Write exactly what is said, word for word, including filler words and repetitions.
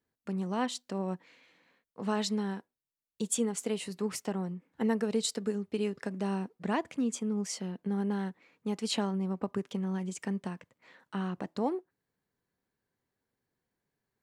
поняла, что важно идти навстречу с двух сторон. Она говорит, что был период, когда брат к ней тянулся, но она не отвечала на его попытки наладить контакт. А потом